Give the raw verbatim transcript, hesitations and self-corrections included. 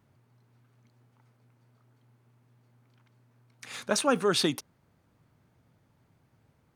That's why verse eighteen